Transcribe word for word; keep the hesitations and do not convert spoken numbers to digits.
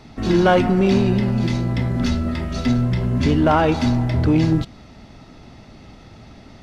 Like me, he liked to enjoy